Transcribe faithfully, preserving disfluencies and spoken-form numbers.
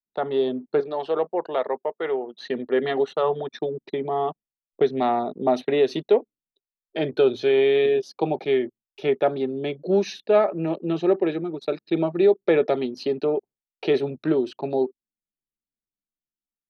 También, pues no solo por la ropa, pero siempre me ha gustado mucho un clima pues más, más friecito. Entonces, como que, que también me gusta, no, no solo por eso me gusta el clima frío, pero también siento que es un plus, como